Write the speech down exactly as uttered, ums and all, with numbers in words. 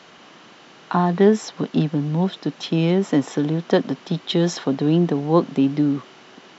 others were even moved to tears and saluted the teachers for doing the work they do